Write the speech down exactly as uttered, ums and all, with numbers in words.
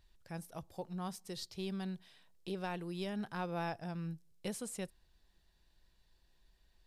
Du kannst auch prognostisch Themen evaluieren, aber ähm, ist es jetzt